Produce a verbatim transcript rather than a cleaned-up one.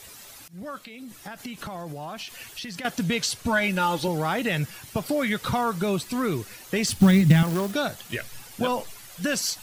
Working at the car wash. She's got the big spray nozzle, right? And before your car goes through, they spray it down real good. Yeah. Well, yep. This